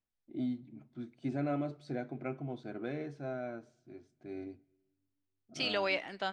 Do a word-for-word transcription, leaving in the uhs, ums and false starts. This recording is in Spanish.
Y pues quizá nada más pues, sería comprar como cervezas, este, Sí, lo ah, voy a, entonces